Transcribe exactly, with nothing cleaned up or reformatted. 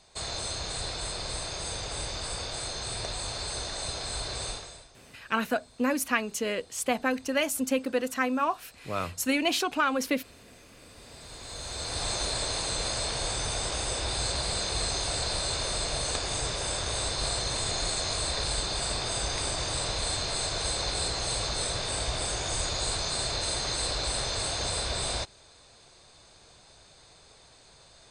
And I thought, now's time to step out of this and take a bit of time off. Wow. So the initial plan was fifty.